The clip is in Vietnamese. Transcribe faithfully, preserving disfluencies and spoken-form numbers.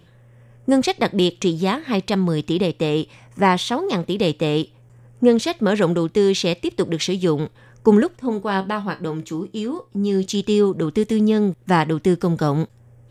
Ngân sách đặc biệt trị giá hai trăm mười tỷ đài tệ và sáu nghìn tỷ đài tệ. Ngân sách mở rộng đầu tư sẽ tiếp tục được sử dụng, cùng lúc thông qua ba hoạt động chủ yếu như chi tiêu, đầu tư tư nhân và đầu tư công cộng.